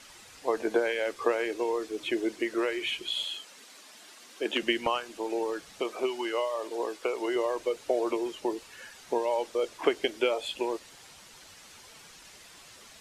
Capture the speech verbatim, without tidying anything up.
Lord, today I pray, Lord, that you would be gracious, that you be mindful, Lord, of who we are, Lord, that we are but mortals. We're, we're all but quick and dust, Lord.